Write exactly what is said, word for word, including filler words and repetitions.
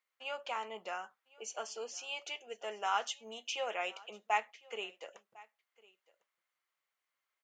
Ontario, Canada, is associated with a large meteorite impact crater.